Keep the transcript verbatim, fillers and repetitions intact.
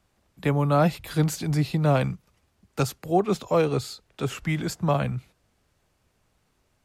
Der Monarch grinst in sich hinein: »Das Brot ist eures, das Spiel ist mein.«